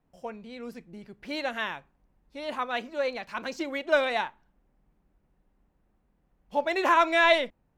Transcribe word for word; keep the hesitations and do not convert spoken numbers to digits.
คนที่รู้สึกดีคือพี่ต่างหากที่ได้ทำอะไรที่ตัวเองอยากทำทั้งชีวิตเลยอ่ะผมไม่ได้ทำไง